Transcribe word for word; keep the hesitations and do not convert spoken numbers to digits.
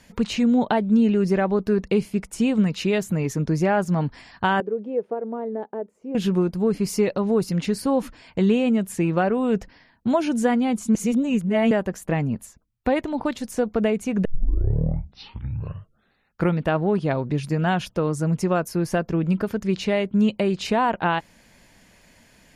Почему одни люди работают эффективно, честно и с энтузиазмом, а другие формально отсиживают в офисе восемь часов, ленятся и воруют, может занять сильный десяток страниц. Поэтому хочется подойти к... Кроме того, я убеждена, что за мотивацию сотрудников отвечает не эйч ар, а